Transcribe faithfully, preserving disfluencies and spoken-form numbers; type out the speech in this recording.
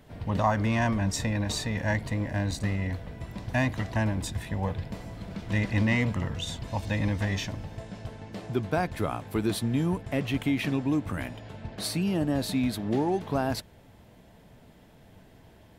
with I B M and C N S C acting as the anchor tenants, if you will, the enablers of the innovation. The backdrop for this new educational blueprint, C N S C's world-class